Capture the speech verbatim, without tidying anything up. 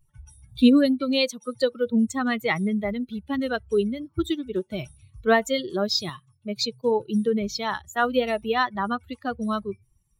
기후행동에 적극적으로 동참하지 않는다는 비판을 받고 있는 호주를 비롯해 브라질, 러시아, 멕시코, 인도네시아, 사우디아라비아, 남아프리카 공화국